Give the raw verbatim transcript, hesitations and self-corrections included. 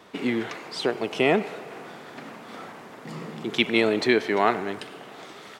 You certainly can. You can keep kneeling too if you want, I mean.